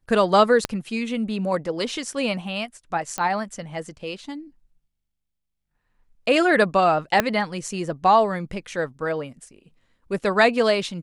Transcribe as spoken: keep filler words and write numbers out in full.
Could a lover's confusion be more deliciously enhanced by silence and hesitation? Eilert above evidently sees a ballroom picture of brilliancy, with the regulation